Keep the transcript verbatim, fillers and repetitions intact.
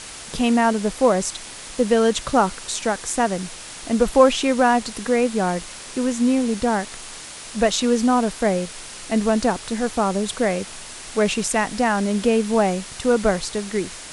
came out of the forest, the village clock struck seven, and before she arrived at the graveyard it was nearly dark. But she was not afraid, and went up to her father's grave, where she sat down and gave way to a burst of grief.